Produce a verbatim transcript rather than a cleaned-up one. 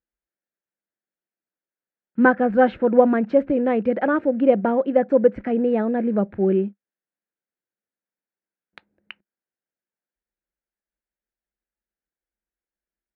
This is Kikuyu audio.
Marcus Rashford wa Manchester United arafungire bao ithatu betikaini yao na Liverpool.